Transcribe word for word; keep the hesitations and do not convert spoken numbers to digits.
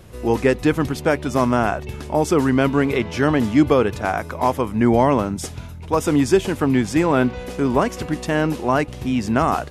We'll get different perspectives on that. Also remembering a German U-boat attack off of New Orleans, plus a musician from New Zealand who likes to pretend like he's not.